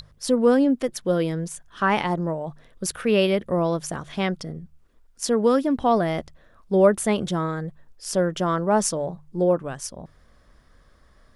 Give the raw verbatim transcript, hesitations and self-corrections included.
Sir William Fitzwilliams, High Admiral, was created Earl of Southampton. Sir William Paulet, Lord Saint John, Sir John Russell, Lord Russell.